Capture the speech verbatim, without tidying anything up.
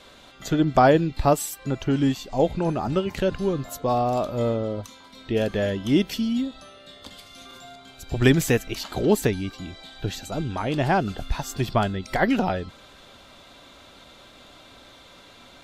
Zu den beiden passt natürlich auch noch eine andere Kreatur, und zwar äh, der, der Yeti. Das Problem ist, der ist echt groß, der Yeti. Durch das an, meine Herren, und da passt nicht mal in den Gang rein.